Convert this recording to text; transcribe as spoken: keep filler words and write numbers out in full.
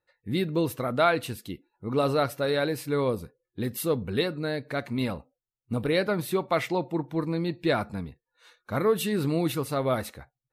Вид был страдальческий, в глазах стояли слезы, лицо бледное, как мел. Но при этом все пошло пурпурными пятнами. Короче, измучился Васька.